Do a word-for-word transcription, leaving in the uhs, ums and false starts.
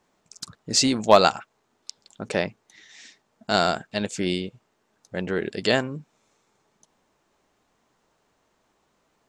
You see, voila. Okay, uh, and if we render it again,